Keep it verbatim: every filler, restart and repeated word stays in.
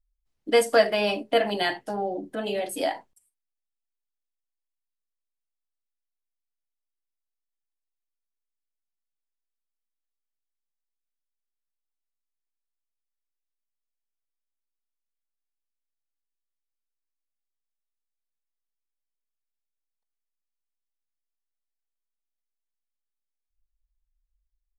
después de terminar tu, tu universidad?